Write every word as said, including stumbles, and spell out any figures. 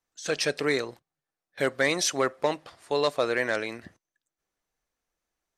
Such a thrill! Her veins were pumped full of adrenaline.